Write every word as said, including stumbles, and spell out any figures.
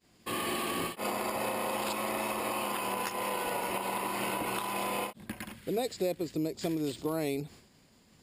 The next step is to mix some of this grain